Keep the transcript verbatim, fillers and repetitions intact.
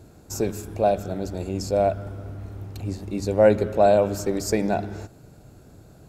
Massive player for them, isn't he? He's, uh, he's, he's a very good player. Obviously, we've seen that